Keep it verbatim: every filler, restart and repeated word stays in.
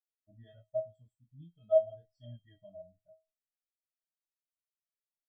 può essere stato sostituito da una versione più economica.